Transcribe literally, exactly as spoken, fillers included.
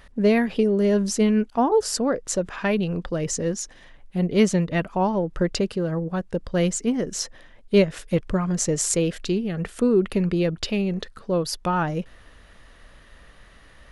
There he lives in all sorts of hiding places, and isn't at all particular what the place is, if it promises safety and food can be obtained close by.